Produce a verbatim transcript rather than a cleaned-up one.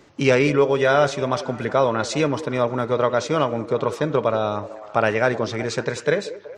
Y ahí luego ya ha sido más complicado. Aún así hemos tenido alguna que otra ocasión, algún que otro centro para, para llegar y conseguir ese tres tres.